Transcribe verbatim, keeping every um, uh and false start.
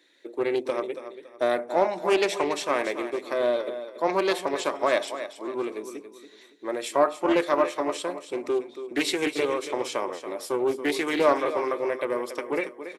করে নিতে হবে। কম হইলে সমস্যা হয় না, কিন্তু কম হইলে সমস্যা হয় আসলে, আমি বলে ফেলছি, মানে শর্ট পড়লে খাবার সমস্যা, কিন্তু বেশি হইলে সমস্যা হবে না। সো ওই বেশি হইলেও আমরা কোনো না কোনো একটা ব্যবস্থা করে